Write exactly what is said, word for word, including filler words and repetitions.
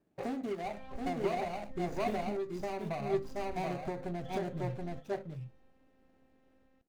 India, India is speaking with some with some coconut chutney.